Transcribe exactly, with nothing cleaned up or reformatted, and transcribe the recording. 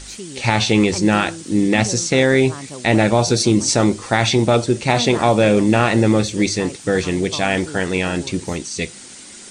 caching is not necessary, and I've also seen some crashing bugs with caching, although not in the most recent version, which I am currently on two point six.